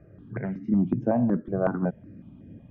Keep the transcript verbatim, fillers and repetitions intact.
Провести неофициальное пленарное